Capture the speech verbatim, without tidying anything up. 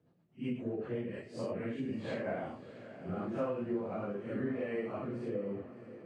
equal payday. So make sure you check that out. And I'm telling you uh, every day up until